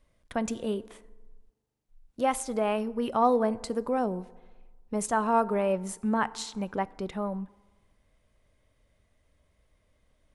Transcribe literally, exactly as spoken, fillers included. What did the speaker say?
twenty-eighth. Yesterday we all went to the Grove, Mister Hargrave's much neglected home.